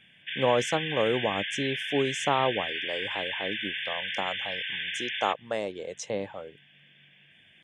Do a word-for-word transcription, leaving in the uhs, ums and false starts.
外甥女話知灰沙圍里係喺元朗，但係唔知搭咩野車去